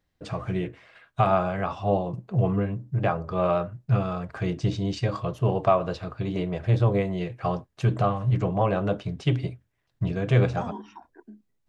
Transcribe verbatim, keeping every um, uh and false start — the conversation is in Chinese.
巧克力啊、然后我们两个呃可以进行一些合作，我把我的巧克力免费送给你，然后就当一种猫粮的平替品。你的这个想法？哦，好。